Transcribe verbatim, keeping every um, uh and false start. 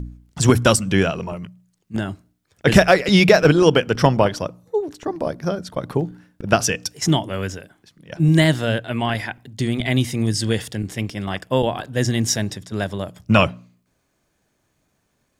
Zwift doesn't do that at the moment. No. Okay, I, you get a little bit, the Tron bike's like, oh, the Tron bike, that's quite cool. But that's it. It's not though, is it? Yeah. Never am I ha- doing anything with Zwift and thinking like, oh, there's an incentive to level up. No.